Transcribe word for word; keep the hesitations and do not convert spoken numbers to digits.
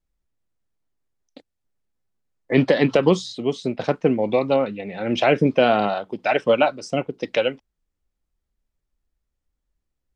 انت انت بص بص انت خدت الموضوع ده، يعني انا مش عارف انت كنت عارف ولا لا، بس انا كنت اتكلمت